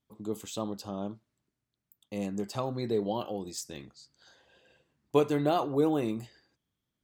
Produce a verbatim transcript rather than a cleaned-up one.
good for summertime. And they're telling me they want all these things. But they're not willing